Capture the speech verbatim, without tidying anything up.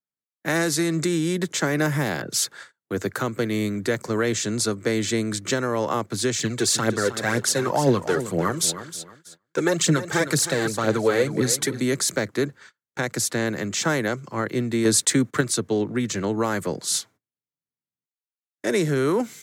As indeed China has, with accompanying declarations of Beijing's general opposition to cyber attacks in all of their forms. The mention of Pakistan, by the way, is to be expected. Pakistan and China are India's two principal regional rivals. Anywho,